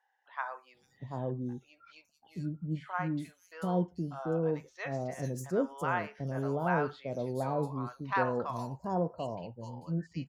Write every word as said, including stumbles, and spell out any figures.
how you how you you you, you you, you, try you to try build to uh, an build uh, an existence and a existence life and a that life allows you that to allows go you on to cattle go calls on cattle and calls and meet meet people